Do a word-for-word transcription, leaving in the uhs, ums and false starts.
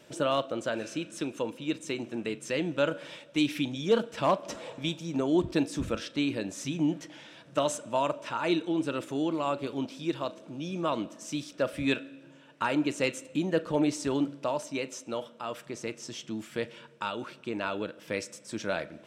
Rat an seiner Sitzung vom vierzehnten Dezember definiert hat, wie die Noten zu verstehen sind. Das war Teil unserer Vorlage und hier hat niemand sich dafür eingesetzt in der Kommission, das jetzt noch auf Gesetzesstufe auch genauer festzuschreiben.